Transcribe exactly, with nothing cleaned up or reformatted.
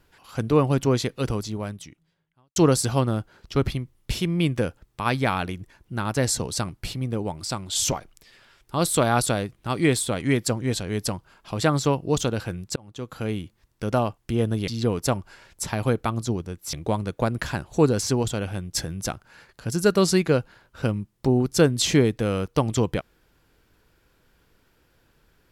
很多人会做一些二头肌弯举，做的时候呢，就会拼拼命的把哑铃拿在手上，拼命的往上甩，然后甩啊甩，然后越甩越重，越甩越重，好像说我甩得很重就可以得到别人的眼肌肉，这种才会帮助我的眼光的观看，或者是我甩得很成长。可是这都是一个很不正确的动作表。